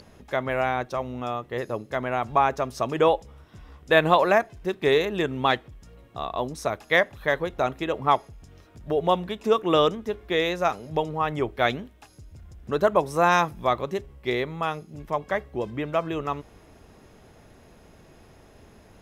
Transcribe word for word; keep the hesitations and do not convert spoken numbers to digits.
camera trong cái hệ thống camera ba trăm sáu mươi độ. Đèn hậu led thiết kế liền mạch, ống xả kép, khe khuếch tán khí động học. Bộ mâm kích thước lớn, thiết kế dạng bông hoa nhiều cánh. Nội thất bọc da và có thiết kế mang phong cách của B M W năm